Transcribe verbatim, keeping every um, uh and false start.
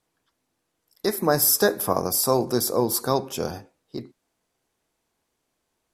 If my stepfather sold this old sculpture, he'd